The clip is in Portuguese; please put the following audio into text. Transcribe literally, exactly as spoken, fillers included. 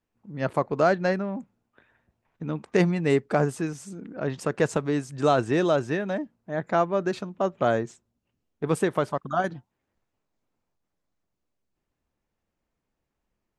minha faculdade, né? E não, e não terminei, por causa desses. A gente só quer saber de lazer, lazer, né? Aí acaba deixando pra trás. E você faz faculdade?